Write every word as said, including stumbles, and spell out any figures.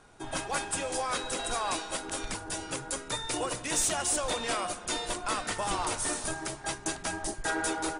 What you want to talk? But this your sound, yeah, a boss.